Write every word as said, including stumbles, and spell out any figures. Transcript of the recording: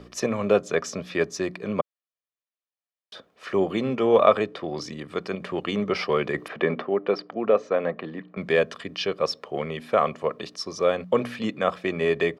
siebzehnhundertsechsundvierzig in Madrid. Florindo Aretosi wird in Turin beschuldigt, für den Tod des Bruders seiner geliebten Beatrice Rasponi verantwortlich zu sein und flieht nach Venedig,